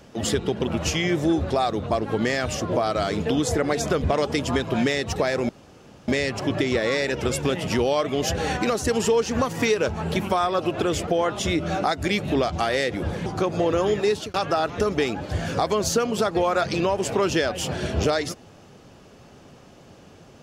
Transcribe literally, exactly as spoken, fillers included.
O setor produtivo, claro, para o comércio, para a indústria, mas também para o atendimento médico, aeromédico, médico, T I aérea, transplante de órgãos. E nós temos hoje uma feira que fala do transporte agrícola aéreo. O Camorão neste radar também. Avançamos agora em novos projetos. Já